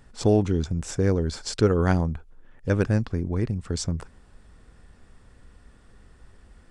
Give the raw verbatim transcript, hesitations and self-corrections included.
Soldiers and sailors stood around, evidently waiting for something.